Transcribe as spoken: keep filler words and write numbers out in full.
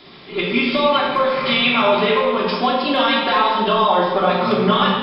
If you saw that first game, I was able to win twenty-nine thousand dollars, but I could not